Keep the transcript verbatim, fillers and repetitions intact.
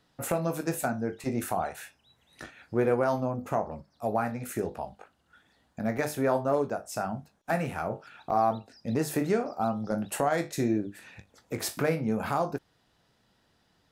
In front of a Defender T D five with a well-known problem, a winding fuel pump. And I guess we all know that sound. Anyhow, um, in this video I'm going to try to explain you how the